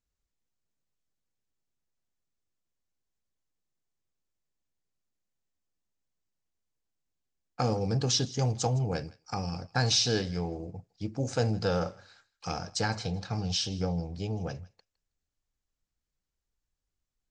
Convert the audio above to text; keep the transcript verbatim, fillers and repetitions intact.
呃，我们都是用中文，呃，但是有一部分的呃家庭他们是用英文。